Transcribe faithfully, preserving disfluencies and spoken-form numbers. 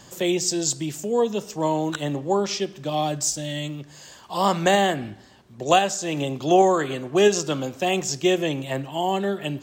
faces before the throne and worshipped God, saying, Amen. Blessing and glory and wisdom and thanksgiving and honor and